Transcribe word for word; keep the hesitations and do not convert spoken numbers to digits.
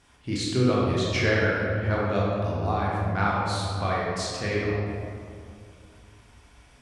He stood on his chair and held up a live mouse by its tail.